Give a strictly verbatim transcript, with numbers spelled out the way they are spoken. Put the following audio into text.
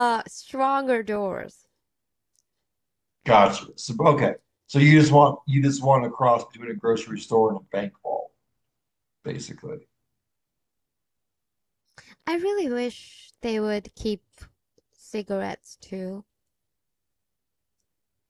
uh, stronger doors. Gotcha. So, okay. So you just want you just want a cross between a grocery store and a bank vault, basically. I really wish they would keep cigarettes too.